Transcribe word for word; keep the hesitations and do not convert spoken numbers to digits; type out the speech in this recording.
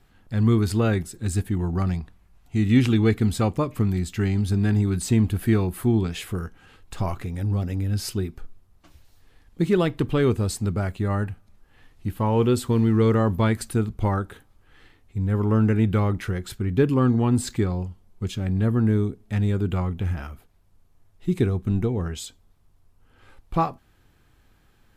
and move his legs as if he were running. He'd usually wake himself up from these dreams, and then he would seem to feel foolish for talking and running in his sleep. Mickey liked to play with us in the backyard. He followed us when we rode our bikes to the park. He never learned any dog tricks, but he did learn one skill, which I never knew any other dog to have. He could open doors. Pop